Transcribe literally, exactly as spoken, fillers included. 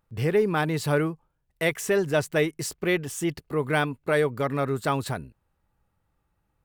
धेरै मानिसहरू एक्सेल जस्तै स्प्रेडसिट प्रोग्राम प्रयोग गर्न रुचाउँछन्।